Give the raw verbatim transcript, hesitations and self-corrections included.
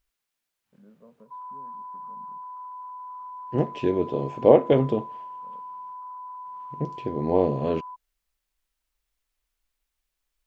Le vingt pas sûr et j'ai fait le vingt-deux. Ok, bah t'as fait pas mal quand même toi. Ouais. Ok, bah moi, ah,